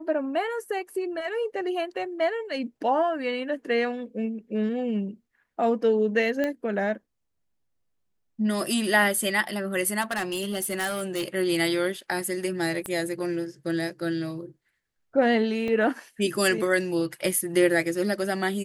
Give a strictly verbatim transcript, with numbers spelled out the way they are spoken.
pero menos sexy, menos inteligente, menos... Y ¡pum! Viene y nos trae un, un, un autobús de esos escolar. No, y la escena, la mejor escena para mí es la escena donde Regina George hace el desmadre que hace con los, con la, con los, Con el libro. sí, con el Sí. burn book. Es de verdad que eso es la cosa más